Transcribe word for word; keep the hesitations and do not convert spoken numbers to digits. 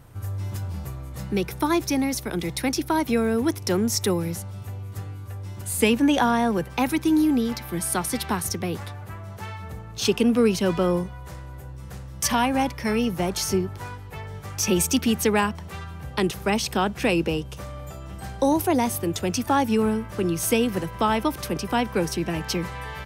Make five dinners for under twenty-five euro with Dunnes Stores. Save in the aisle with everything you need for a sausage pasta bake. Chicken burrito bowl. Thai red curry veg soup. Tasty pizza wrap. And fresh cod tray bake. All for less than twenty-five euro when you save with a five off twenty-five grocery voucher.